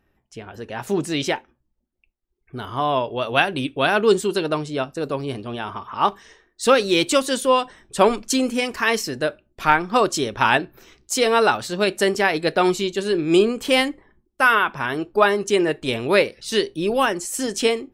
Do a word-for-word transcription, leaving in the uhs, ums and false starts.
建好是给它复制一下，然后我我要理我要论述这个东西哦，这个东西很重要哈。好，所以也就是说，从今天开始的盘后解盘，建安老师会增加一个东西，就是明天大盘关键的点位是一万四千